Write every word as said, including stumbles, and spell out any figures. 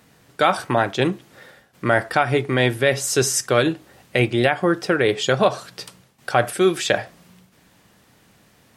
Gach maidin, mar caithfidh mé bheith sa scoil ag leathuair tar éis a hocht. Cad fuamh sé?